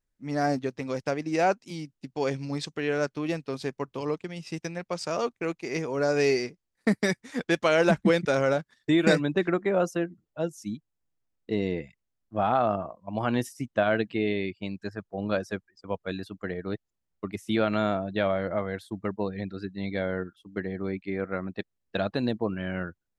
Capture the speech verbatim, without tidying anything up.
mira, yo tengo esta habilidad y tipo es muy superior a la tuya, entonces por todo lo que me hiciste en el pasado, creo que es hora de, de pagar las cuentas, ¿verdad? Sí, realmente creo que va a ser así. Eh, va, vamos a necesitar que gente se ponga ese, ese papel de superhéroe, porque sí van a llevar a haber superpoderes, entonces tiene que haber superhéroes que realmente traten de poner